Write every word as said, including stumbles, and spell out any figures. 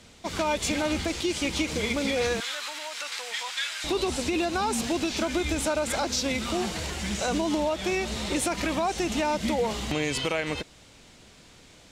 Чи навіть таких, яких ми не було до того. Тут біля нас будуть робити зараз аджику, молоти і закривати для АТО. Ми збираємо